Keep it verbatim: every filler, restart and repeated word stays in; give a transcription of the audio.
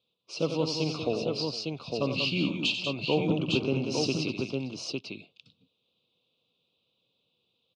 Several sinkholes, several sinkholes, some huge, some opened within the city, within the city.